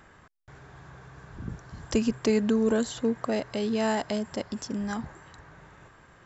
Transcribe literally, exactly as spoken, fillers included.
ты ты дура сука я это иди нахуй